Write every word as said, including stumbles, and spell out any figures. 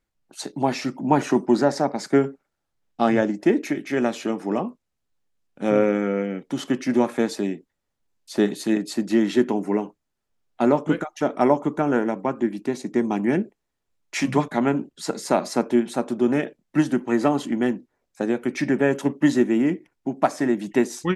C'est- Moi, je suis, moi, je suis opposé à ça parce que, en Mm, réalité, tu, es- tu es là sur un volant. mm, Euh, tout ce que tu dois faire, c'est, c'est, c'est, c'est diriger ton volant. Alors que oui, quand tu as- alors que quand la, la boîte de vitesse était manuelle, tu mhm, dois quand même, ça, ça, ça te, ça te donnait plus de présence humaine. C'est-à-dire que tu devais être plus éveillé pour passer les vitesses. oui,